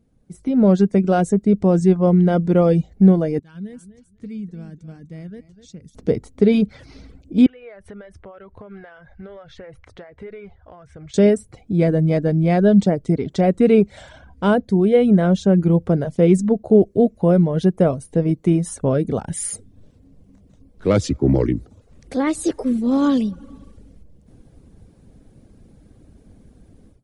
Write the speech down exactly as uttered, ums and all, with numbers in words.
Isti možete glasati pozivom na broj nula jedanaest, tri dva dva devet, šest pet tri ili es em es porukom na nula šest četiri, osam šest, jedan jedan jedan, četiri četiri, a tu je i naša grupa na Facebooku u kojoj možete ostaviti svoj glas. Klasiku molim. Klasiku volim.